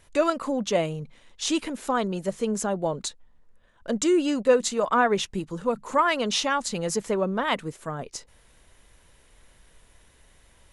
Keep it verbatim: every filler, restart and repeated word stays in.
Go and call Jane. She can find me the things I want. And do you go to your Irish people who are crying and shouting as if they were mad with fright.